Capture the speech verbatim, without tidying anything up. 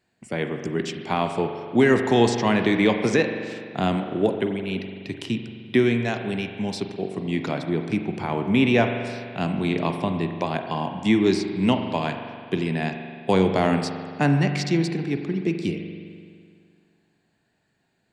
in favour of the rich and powerful. We're, of course, trying to do the opposite. Um, what do we need to keep doing that? We need more support from you guys. We are people-powered media. Um, we are funded by our viewers, not by billionaire oil barons. And next year is going to be a pretty big year.